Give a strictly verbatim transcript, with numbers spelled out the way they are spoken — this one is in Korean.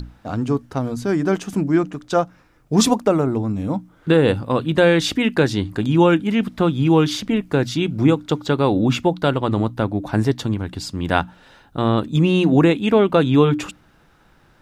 안 좋다면서요? 이달 초순 무역 격자 오십억 달러를 넘었네요. 네, 어, 이달 십 일까지, 그러니까 이월 일일부터 이월 십일까지 무역 적자가 오십억 달러가 넘었다고 관세청이 밝혔습니다. 어, 이미 올해 일월과 이월 초